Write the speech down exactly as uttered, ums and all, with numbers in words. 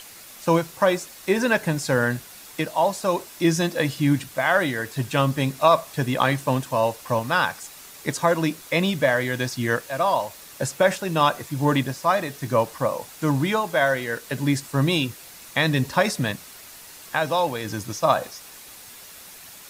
So if price isn't a concern, it also isn't a huge barrier to jumping up to the iPhone twelve Pro Max. It's hardly any barrier this year at all, especially not if you've already decided to go Pro. The real barrier, at least for me, and enticement, as always, is the size.